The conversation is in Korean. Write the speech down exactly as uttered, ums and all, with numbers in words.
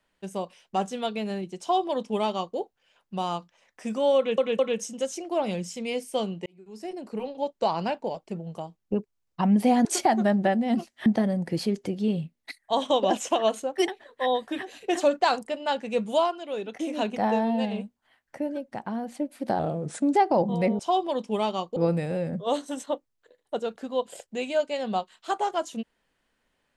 그래서 마지막에는 이제 처음으로 돌아가고 막 그거를 그거를 진짜 친구랑 열심히 했었는데 요새는 그런 것도 안 할 것 같아 뭔가. 그 밤새 한치 안 난다는, 한다는 그 실뜨기. 어 맞아 맞아. 끝. 어 그 그게 절대 안 끝나. 그게 무한으로 이렇게 가기 그니까, 때문에. 그니까, 아, 슬프다. 승자가 없네, 어 처음으로 돌아가고 그거는. 맞아. 맞아 그거 내 기억에는 막 하다가 중